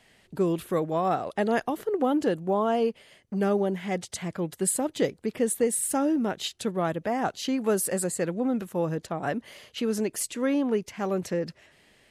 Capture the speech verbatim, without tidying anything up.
Gould for a while, and I often wondered why no one had tackled the subject, because there's so much to write about. She was, as I said, a woman before her time. She was an extremely talented